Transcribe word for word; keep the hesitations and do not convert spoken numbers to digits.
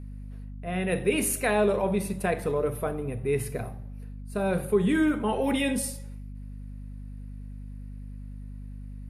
And at their scale, it obviously takes a lot of funding at their scale. So for you, my audience,